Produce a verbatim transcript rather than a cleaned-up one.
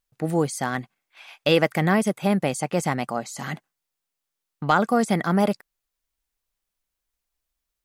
puvuissaan, eivätkä naiset hempeissä kesämekoissaan. Valkoisen Amerik-